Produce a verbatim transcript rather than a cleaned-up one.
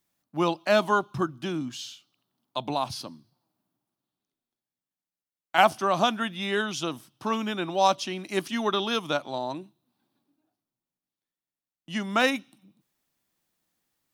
will ever produce a blossom. After a hundred years of pruning and watching, if you were to live that long, you may